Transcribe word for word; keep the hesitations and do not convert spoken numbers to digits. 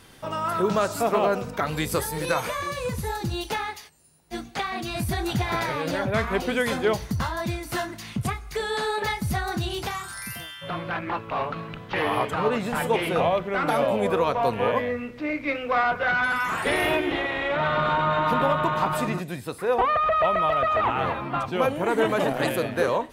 새우맛이 들어간 깡도 있었습니다. 가장 대표적이죠. 아, 정말 잊을 수가 없어요. 아, 땅콩이 들어갔던 거. 한동안 또 밥 시리즈도 있었어요. 밥 많았죠. 아, 정말 별의별 맛이 다 있었는데요.